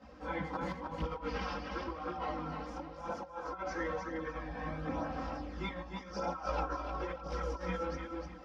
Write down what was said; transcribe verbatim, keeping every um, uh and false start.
Country,